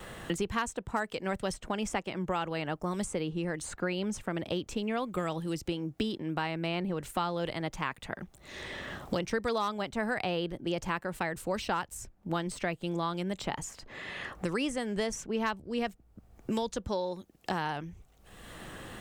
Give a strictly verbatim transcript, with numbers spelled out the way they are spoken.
As he passed a park at Northwest twenty-second and Broadway in Oklahoma City, he heard screams from an eighteen-year-old girl who was being beaten by a man who had followed and attacked her. When Trooper Long went to her aid, the attacker fired four shots, one striking Long in the chest. The reason this, we have we have multiple uh,